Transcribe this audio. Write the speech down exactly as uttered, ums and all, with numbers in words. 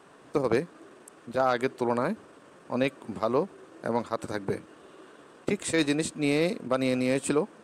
হবে যা আগের তুলনায় অনেক ভালো এবং হাতে থাকবে। ঠিক সেই জিনিস নিয়ে বানিয়ে নিয়েছিল